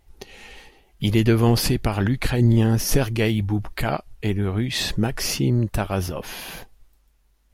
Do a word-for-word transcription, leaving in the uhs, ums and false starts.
Il est devancé par l'Ukrainien Sergueï Boubka et le Russe Maksim Tarasov.